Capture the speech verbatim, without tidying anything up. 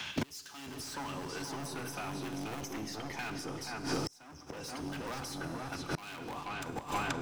This kind of soil is also found in northeast Kansas, southwestern Nebraska, and Iowa, Iowa, Iowa.